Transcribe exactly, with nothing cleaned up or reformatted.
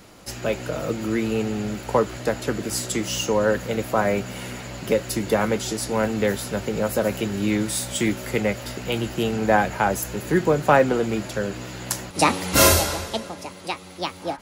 like a green cord protector because it's too short, and if I get to damage this one, there's nothing else that I can use to connect anything that has the three point five millimeter jack. Jack, jack, jack, jack, yeah, yeah.